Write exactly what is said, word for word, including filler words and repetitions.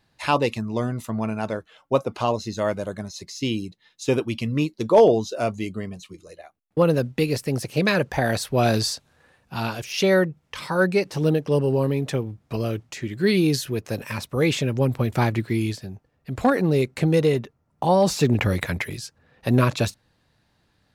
how they can learn from one another, what the policies are that are going to succeed so that we can meet the goals of the agreements we've laid out. One of the biggest things that came out of Paris was uh, a shared target to limit global warming to below two degrees with an aspiration of one point five degrees. And importantly, it committed all signatory countries and not just